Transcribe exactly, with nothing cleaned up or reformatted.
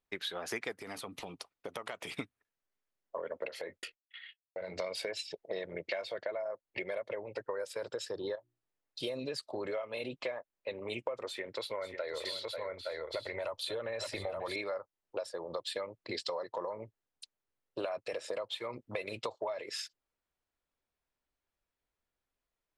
egipcios, así que tienes un punto. Te toca a ti. Bueno, perfecto. Bueno, entonces, en mi caso acá la primera pregunta que voy a hacerte sería, ¿quién descubrió América en mil cuatrocientos noventa y dos? La primera opción es Simón Bolívar, la segunda opción, Cristóbal Colón, la tercera opción, Benito Juárez.